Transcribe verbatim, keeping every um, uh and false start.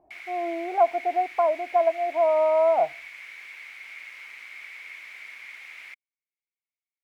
เฮ้ยเราก็จะได้ไปด้วยกันแล้วไงเธอ